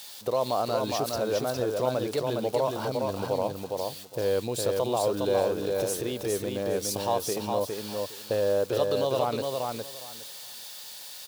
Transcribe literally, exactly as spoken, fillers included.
دراما انا اللي شفتها للامانه الدراما اللي قبل المباراه اهم من المباراه. موسى طلعوا التسريبه من الصحافه انه بغض النظر عن